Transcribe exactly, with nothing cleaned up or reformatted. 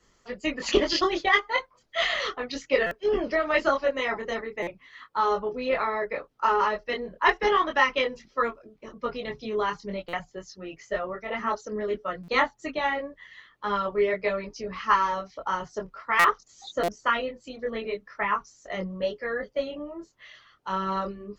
haven't seen the schedule yet. I'm just gonna mm, throw myself in there with everything. Uh, but we are. Uh, I've been. I've been on the back end for booking a few last-minute guests this week, so we're gonna have some really fun guests again. Uh, we are going to have uh, some crafts, some science-y related crafts and maker things. Um,